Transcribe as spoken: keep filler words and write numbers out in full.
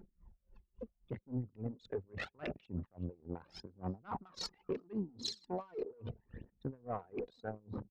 getting a glimpse of reflection from these masts as well. Now that mast, it leans slightly to the right, so